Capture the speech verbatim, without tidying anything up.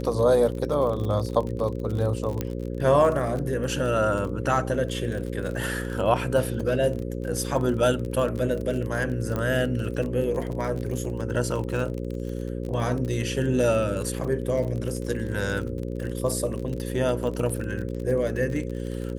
انت صغير كده ولا اصحاب كلية وشغل؟ هو انا عندي يا باشا بتاع تلات شلل كده. واحدة في البلد، اصحاب البلد بتوع البلد بقى اللي معايا من زمان، اللي كانوا بيروحوا معايا الدروس والمدرسة وكده. وعندي شلة اصحابي بتوع مدرسة ال- الخاصة اللي كنت فيها فترة في الابتدائي واعدادي.